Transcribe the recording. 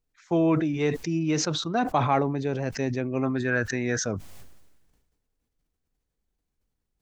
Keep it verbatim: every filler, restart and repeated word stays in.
Food, येती, ये सब सुना है? पहाड़ों में जो रहते हैं, जंगलों में जो रहते हैं, ये सब।